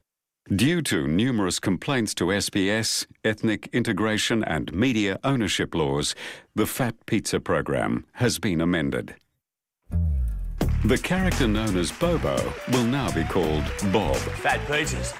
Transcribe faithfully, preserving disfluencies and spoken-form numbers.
Due to numerous complaints to S B S, ethnic integration and media ownership laws, the Fat Pizza program has been amended. The character known as Bobo will now be called Bob. Fat pizzas.